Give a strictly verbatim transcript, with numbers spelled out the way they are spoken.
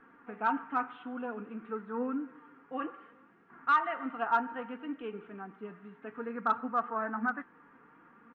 für Ganztagsschule und Inklusion, und alle unsere Anträge sind gegenfinanziert, wie es der Kollege Bachhuber vorher noch mal